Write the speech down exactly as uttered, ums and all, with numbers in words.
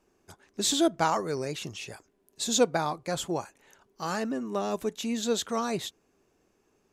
This is about relationship. This is about, guess what? I'm in love with Jesus Christ.